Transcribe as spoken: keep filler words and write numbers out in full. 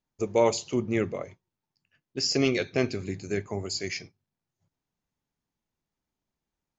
The bar stood nearby, listening attentively to their conversation.